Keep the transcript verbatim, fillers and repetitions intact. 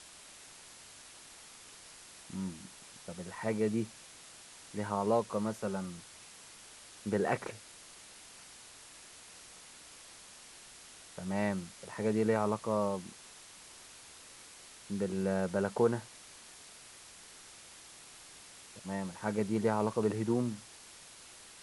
إمم، طب الحاجة دي ليها علاقة مثلًا بالأكل؟ تمام، الحاجة دي ليها علاقة بالبلكونة؟ تمام، الحاجة دي ليها علاقة بالهدوم؟